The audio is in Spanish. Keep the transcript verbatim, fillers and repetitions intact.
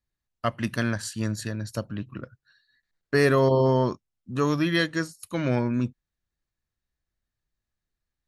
aplican la ciencia en esta película. Pero yo diría que es como mi